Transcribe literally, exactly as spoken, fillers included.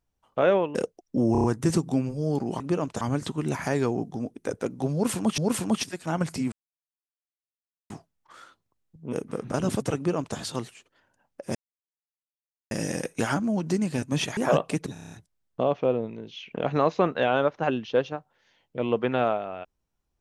ايوه والله. ووديت الجمهور وكبير، قمت عملت كل حاجه، والجمهور ده- ده الجمهور في الماتش، الجمهور في الماتش ده كان عامل تيف. ب- بقالها فتره كبيره ما بتحصلش. آه يا عم، والدنيا كانت ماشيه حاجه خلاص. عكتها. اه فعلا، مش- احنا اصلا يعني انا بفتح الشاشه، يلا بينا